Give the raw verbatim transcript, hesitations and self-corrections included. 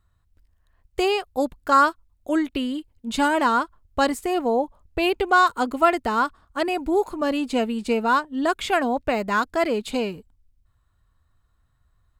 તે ઉબકા, ઉલટી, ઝાડા, પરસેવો, પેટમાં અગવડતા અને ભૂખમરી જવી જેવા લક્ષણો પેદા કરે છે.